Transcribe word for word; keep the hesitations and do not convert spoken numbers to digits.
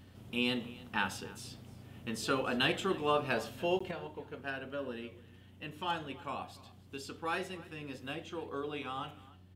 and acids. And so a nitrile glove has full chemical compatibility. And finally, cost. The surprising thing is nitrile early on